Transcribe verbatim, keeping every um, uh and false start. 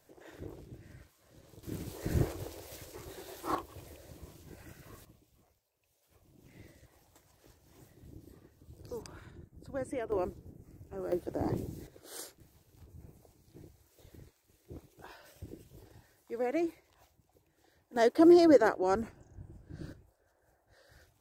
Oh, so where's the other one? Oh, over there. You ready? No, come here with that one.